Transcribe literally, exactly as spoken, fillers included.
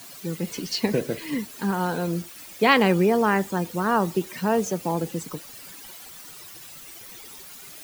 yoga teacher. um, yeah, and I realized like, wow, because of all the physical